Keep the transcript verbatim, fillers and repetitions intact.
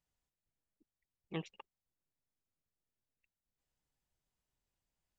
Ent-